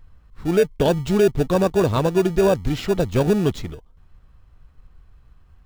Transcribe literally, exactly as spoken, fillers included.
ফুলের টব জুড়ে পোকামাকড় হামাগুড়ি দেওয়ার দৃশ্যটা জঘন্য ছিল।